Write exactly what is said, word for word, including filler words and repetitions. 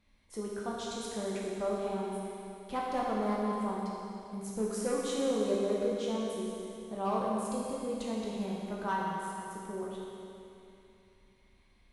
So he clutched his courage with both hands, kept up a manly front, and spoke so cheerily of their good chances that all instinctively turned to him for guidance and support.